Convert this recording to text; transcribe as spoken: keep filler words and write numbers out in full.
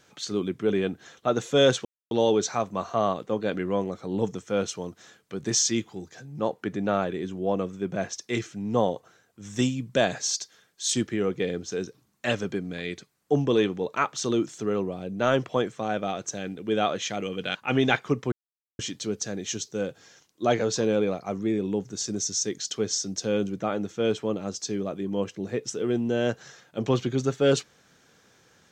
absolutely brilliant. Like the first one will always have my heart, don't get me wrong, like I love the first one, but this sequel cannot be denied. It is one of the best, if not the best superhero games that has ever been made. Unbelievable, absolute thrill ride. nine point five out of ten without a shadow of a doubt. I mean, I could push it to a ten. It's just that, like I was saying earlier, like I really love the Sinister Six twists and turns with that in the first one, as to like the emotional hits that are in there. And plus, because the first